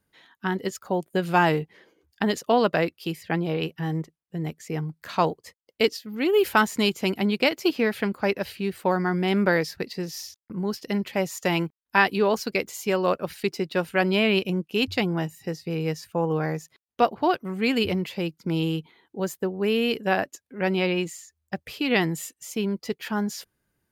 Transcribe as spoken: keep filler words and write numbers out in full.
and it's called The Vow. And it's all about Keith Raniere and the N X I V M cult. It's really fascinating, and you get to hear from quite a few former members, which is most interesting. Uh, you also get to see a lot of footage of Raniere engaging with his various followers. But what really intrigued me was the way that Raniere's appearance seemed to transform